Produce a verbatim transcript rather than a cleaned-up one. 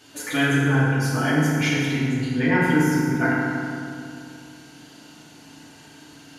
Das Kleinste innerhalb des Vereins beschäftigen sich längerfristig mit Akten.